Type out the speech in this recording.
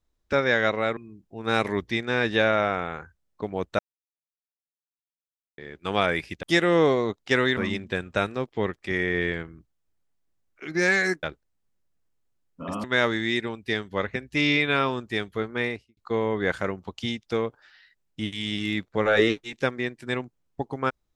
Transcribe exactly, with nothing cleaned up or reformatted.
de agarrar un- una rutina ya como tal, eh, nómada digital. Quiero, quiero ir Ah, intentando porque eh, ah, estuve a vivir un tiempo a Argentina, un tiempo en México, viajar un poquito y por ahí también tener un poco más.